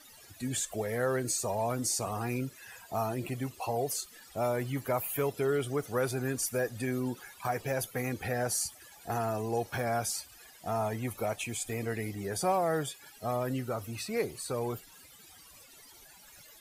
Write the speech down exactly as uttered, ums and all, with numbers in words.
do square and saw and sine, uh, and can do pulse. Uh, you've got filters with resonance that do high pass, band pass, uh, low pass. Uh, you've got your standard A D S Rs, uh, and you've got V C As. So if